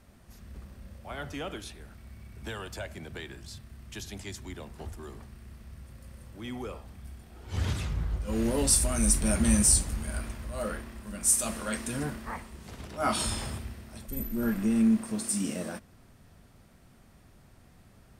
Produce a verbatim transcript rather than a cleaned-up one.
Why aren't the others here? They're attacking the betas, just in case we don't pull through. We will. The world's finest Batman and Superman. Alright, we're gonna stop it right there. Wow, I think we're getting close to the end.